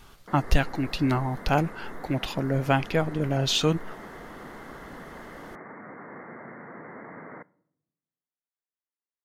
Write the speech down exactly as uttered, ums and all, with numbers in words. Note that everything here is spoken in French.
Intercontinental contre le vainqueur de la zone